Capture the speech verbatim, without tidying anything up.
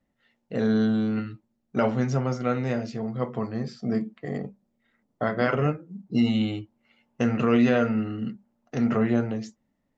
el, la ofensa más grande hacia un japonés de que agarran y enrollan, enrollan